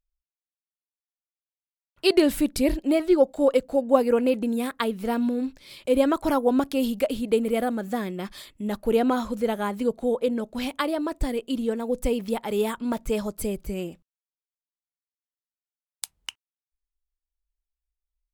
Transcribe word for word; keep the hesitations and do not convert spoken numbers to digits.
Eid-ul-Fitr nĩ thigũkũ ĩkũngũagĩrwo nĩ ndini ya Aithĩramu ĩrĩa makoragwo makĩhinga ihinda-inĩ rĩa Ramadhan, na kũrĩa mahũthĩraga thigũkũ ĩno kũhe arĩa matarĩ irio na gũteithia arĩa matehotete.